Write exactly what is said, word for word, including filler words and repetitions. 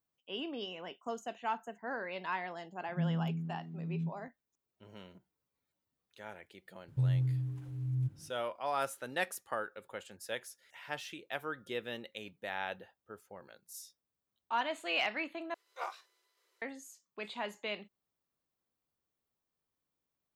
Amy, like close-up shots of her in Ireland that I really liked that movie for. Mm-hmm. God, I keep going blank. So I'll ask the next part of question six. Has she ever given a bad performance? Honestly, everything that which has been